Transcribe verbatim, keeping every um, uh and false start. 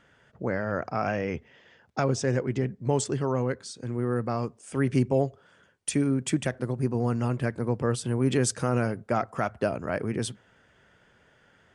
where I I would say that we did mostly heroics, and we were about three people, two two technical people, one non-technical person, and we just kind of got crap done, right? We just